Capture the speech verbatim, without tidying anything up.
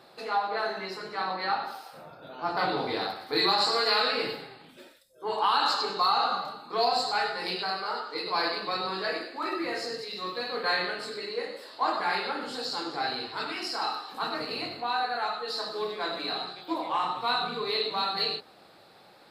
क्या हो गया, रिलेशन क्या हो गया, खत्म हो गया। मेरी बात समझ आ रही है? तो आज के बाद क्रॉस टाइप नहीं करना, ये तो आईडी बंद हो जाएगी। कोई भी ऐसे चीज होते हैं तो डायमंड से मिलिए और डायमंड उसे समझाइए हमेशा। अगर एक बार अगर आपने सपोर्ट कर दिया तो आपका भी वो एक बार नहीं